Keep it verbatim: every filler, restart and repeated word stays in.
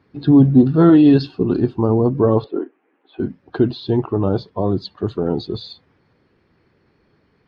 It would be very useful if my web browser could synchronize all its preferences.